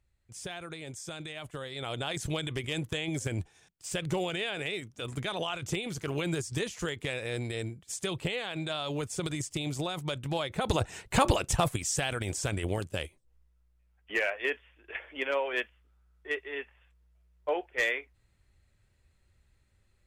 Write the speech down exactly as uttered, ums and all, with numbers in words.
Saturday and Sunday after a you know nice win to begin things, and said going in, hey, got a lot of teams that can win this district and and still can uh, with some of these teams left. But boy, a couple of couple of toughies Saturday and Sunday, weren't they? Yeah, it's you know it's it, it's okay.